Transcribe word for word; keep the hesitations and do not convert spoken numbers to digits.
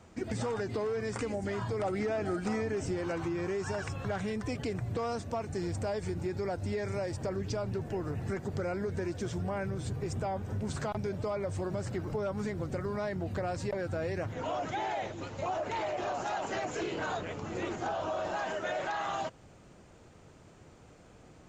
Y sobre todo en este momento la vida de los líderes y de las lideresas, la gente que en todas partes está defendiendo la tierra, está luchando por recuperar los derechos humanos, está buscando en todas las formas que podamos encontrar una democracia verdadera. ¿Por qué? ¿Por qué nos asesinan?